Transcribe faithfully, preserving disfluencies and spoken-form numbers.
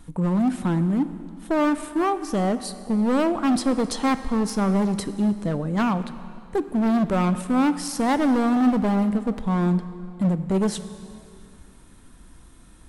Growing finely, for frogs' eggs grow until the tadpoles are ready to eat their way out. The green-brown frog sat alone on the bank of the pond, and the biggest